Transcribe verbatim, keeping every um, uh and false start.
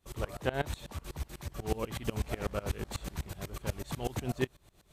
like that. Or if you don't care about it, you can have a fairly small transition.